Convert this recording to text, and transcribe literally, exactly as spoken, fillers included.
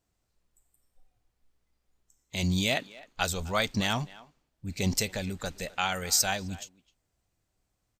And yet, as of right now, we can take a look at the R S I, which